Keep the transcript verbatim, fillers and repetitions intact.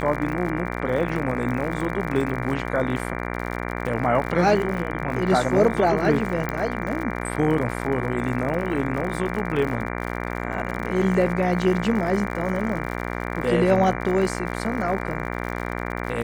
sobe no, no prédio, mano, ele não usou dublê no Burj Khalifa. É o maior prédio ah, do mundo, mano. Eles cara foram pra lá dublê. De verdade mesmo? Foram, foram. Ele não, ele não usou dublê, mano. Cara, ele deve ganhar dinheiro demais então, né, mano? Porque é, ele é um ator excepcional, cara. É,